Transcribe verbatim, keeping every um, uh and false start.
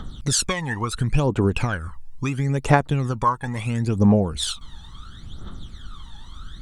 The Spaniard was compelled to retire, leaving the captain of the bark in the hands of the Moors.